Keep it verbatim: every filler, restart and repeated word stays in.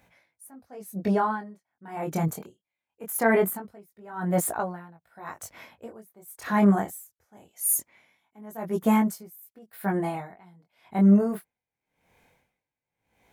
someplace beyond my identity. It started someplace beyond this Alana Pratt. It was this timeless place. And as I began to speak from there and, and move